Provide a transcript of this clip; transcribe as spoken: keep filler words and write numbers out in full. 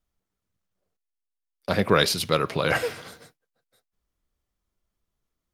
I think Rice is a better player.